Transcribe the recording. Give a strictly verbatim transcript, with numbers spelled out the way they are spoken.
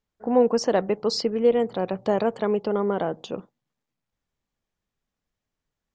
Comunque sarebbe possibile rientrare a terra tramite un ammaraggio.